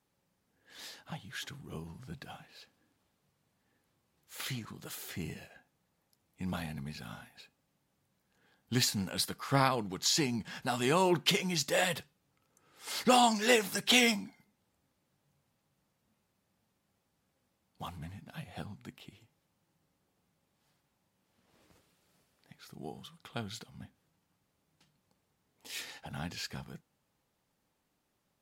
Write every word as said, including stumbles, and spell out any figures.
I used to roll the dice, feel the fear in my enemy's eyes. Listen as the crowd would sing, now the old king is dead. Long live the king! One minute I held the key. Next the walls were closed on me. And I discovered